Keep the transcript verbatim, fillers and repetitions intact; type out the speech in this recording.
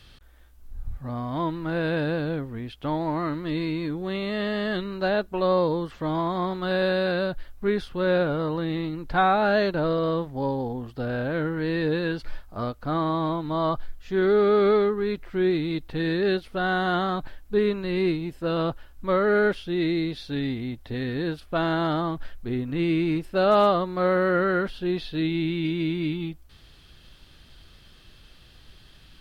From every stormy wind that blows, from every swelling tide of woes, there is a calm, a sure retreat, 'tis found beneath the mercy seat, 'tis found beneath the mercy seat.